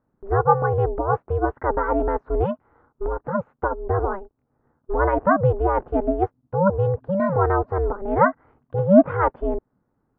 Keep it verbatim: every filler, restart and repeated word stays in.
जब मैले बस दिवसका बारेमा सुने म त स्तब्ध भएँ। मलाई त विद्यार्थीहरूले यस्तो दिन किन मनाउँछन् भनेर केही थाहा थिएन।